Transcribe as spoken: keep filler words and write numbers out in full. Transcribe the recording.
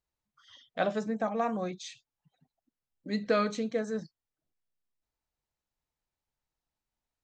Ela fez no intervalo à noite. Então eu tinha que exercer.